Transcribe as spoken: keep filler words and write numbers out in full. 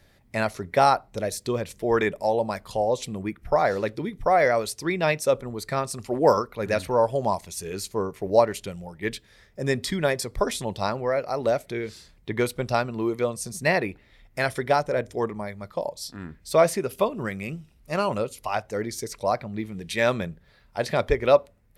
And I forgot that I still had forwarded all of my calls from the week prior. Like the week prior, I was three nights up in Wisconsin for work. Like that's where our home office is for, for Waterstone Mortgage. And then two nights of personal time where I, I left to, to go spend time in Louisville and Cincinnati. And I forgot that I'd forwarded my, my calls. Mm. So I see the phone ringing and I don't know, it's five thirty, six o'clock. I'm leaving the gym and I just kind of pick it up.